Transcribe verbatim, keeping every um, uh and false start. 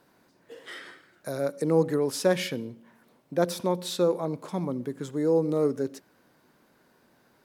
uh, inaugural session, that's not so uncommon, because we all know that